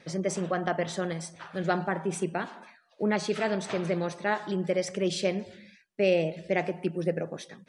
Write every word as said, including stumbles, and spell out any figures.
tres-centes cinquanta persones van participar, una xifra que ens demostra l'interès creixent per aquest tipus de proposta.